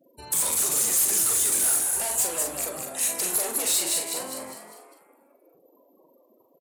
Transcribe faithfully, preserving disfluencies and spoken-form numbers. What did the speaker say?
Wątpliwość jest tylko jedna. Tato Lenko, tylko ubierz się szybko.